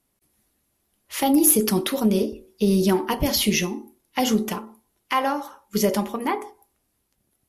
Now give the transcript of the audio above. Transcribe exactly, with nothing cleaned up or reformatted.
Fanny s'étant tournée et ayant aperçu Jean, ajouta: — Alors, vous êtes en promenade?